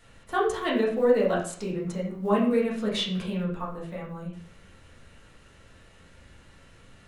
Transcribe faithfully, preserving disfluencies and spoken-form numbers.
Some time before they left Steventon, one great affliction came upon the family.